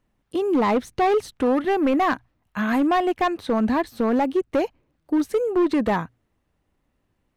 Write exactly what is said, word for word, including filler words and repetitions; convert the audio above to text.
ᱤᱧ lifestyle store ᱨᱮ ᱢᱮᱱᱟᱜ ᱟᱭᱢᱟ ᱞᱮᱠᱟᱱ ᱥᱚᱸᱫᱷᱟᱲ ᱥᱚ ᱞᱟᱹᱜᱤᱫ ᱛᱮ ᱠᱩᱥᱤᱧ ᱵᱩᱡᱷ ᱮᱫᱟ ᱾